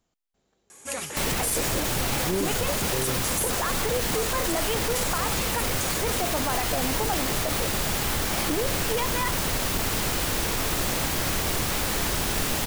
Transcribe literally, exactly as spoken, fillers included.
लेकिन उस आखिरी सी पर लगे हुए पांच का फिर से दोबारा कहने को मजबूर करते हैं। किया गया